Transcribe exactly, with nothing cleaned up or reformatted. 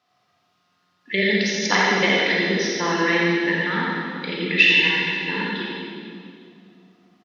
Während des Zweiten Weltkrieges war Raymond Bernard, der jüdischer Herkunft war, geboren.